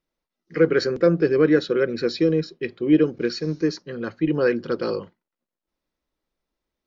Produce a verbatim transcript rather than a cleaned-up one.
Representantes de varias organizaciones estuvieron presentes en la firma del tratado.